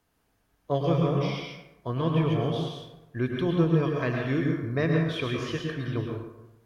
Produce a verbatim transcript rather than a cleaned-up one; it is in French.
En revanche, en endurance, le tour d'honneur a lieu même sur les circuits longs.